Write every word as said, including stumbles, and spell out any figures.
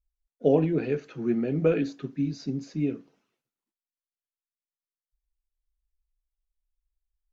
All you have to remember is to be sincere.